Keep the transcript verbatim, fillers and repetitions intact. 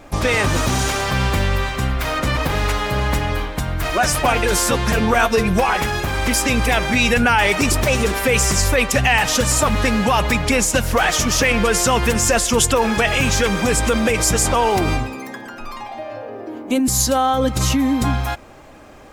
Let's fight the silk unraveling wire. This thing can't be denied. These painted faces fade to ash as something raw begins to thrash. Through chambers of ancestral stone where Asian wisdom makes us own. In solitude